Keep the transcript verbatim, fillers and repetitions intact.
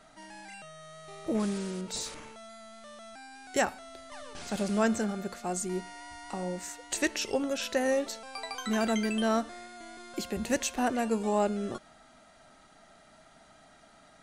Und ja, zwanzig neunzehn haben wir quasi auf Twitch umgestellt, mehr oder minder. Ich bin Twitch-Partner geworden.